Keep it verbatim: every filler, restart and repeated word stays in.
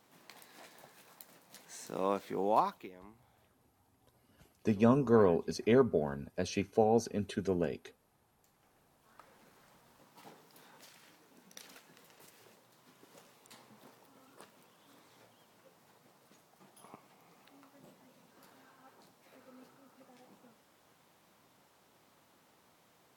So if you walk him... The young girl is airborne as she falls into the lake.